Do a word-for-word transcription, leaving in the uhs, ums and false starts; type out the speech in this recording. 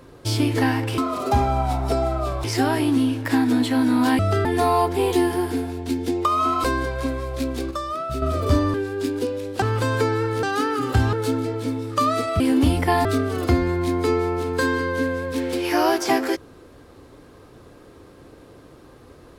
沿いに彼女の愛伸びる弓が漂着